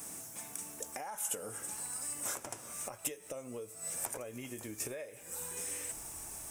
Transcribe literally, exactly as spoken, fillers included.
after I get done with what I need to do today.